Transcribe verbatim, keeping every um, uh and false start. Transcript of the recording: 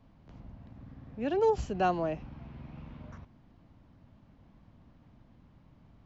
вернулся домой